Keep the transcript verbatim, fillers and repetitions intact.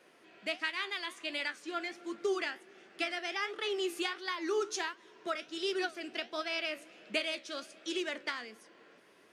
Dejarán a las generaciones futuras que deberán reiniciar la lucha por equilibrios entre poderes, derechos y libertades.